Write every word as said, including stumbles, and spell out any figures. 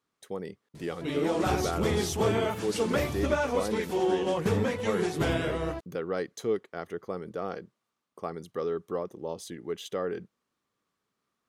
twenty. The ongoing battles when so make the battle sweetful, or he'll make you his mayor. That Wright took after Clement died. Clement's brother brought the lawsuit which started